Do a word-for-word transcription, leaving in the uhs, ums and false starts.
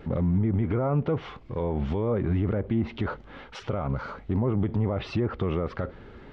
мигрантов в европейских странах. И, может быть, не во всех тоже, как